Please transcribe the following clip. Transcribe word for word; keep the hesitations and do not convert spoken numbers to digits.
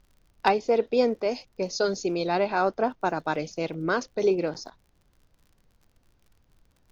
Hay serpientes que son similares a otras para parecer más peligrosas.